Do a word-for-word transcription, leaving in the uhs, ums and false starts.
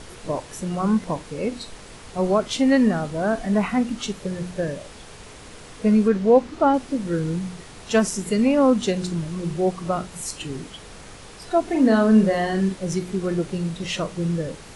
box in one pocket, a watch in another, and a handkerchief in the third. Then he would walk about the room, just as any old gentleman would walk about the street, stopping now and then as if he were looking into shop windows.